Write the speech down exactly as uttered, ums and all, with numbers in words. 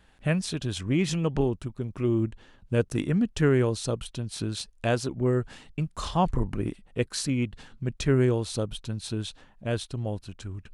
Hence it is reasonable to conclude that the immaterial substances, as it were, incomparably exceed material substances as to multitude.